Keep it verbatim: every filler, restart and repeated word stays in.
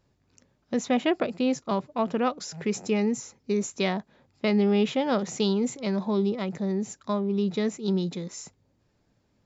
A special practice of Orthodox Christians is their veneration of saints and holy icons or religious images.